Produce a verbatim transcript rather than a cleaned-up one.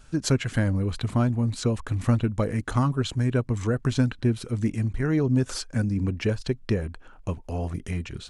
Such a family was to find oneself confronted by a Congress made up of representatives of the imperial myths and the majestic dead of all the ages.